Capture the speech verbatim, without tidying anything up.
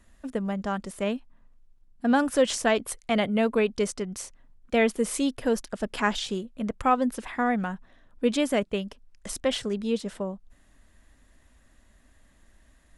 of them went on to say. Among such sites, and at no great distance, there is the sea coast of Akashi in the province of Harima, which is, I think, especially beautiful.